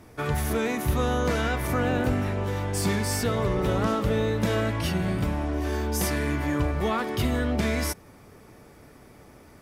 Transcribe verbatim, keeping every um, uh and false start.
So faithful a friend, to so loving a king, Savior, what can be